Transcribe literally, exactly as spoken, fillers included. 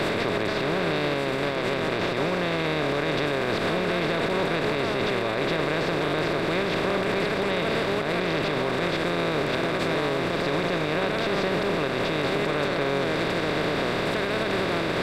Deci o presiune, presiune, regele răspunde și de acolo cred că este ceva. Aici vrea să vorbească cu el și probabil că îi spune, ai grijă ce vorbești, că se uită mirat ce se întâmplă, de ce e supărat că